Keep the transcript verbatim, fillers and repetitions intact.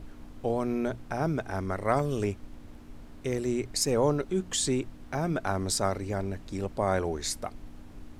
on M M-ralli, eli se on yksi M M-sarjan kilpailuista.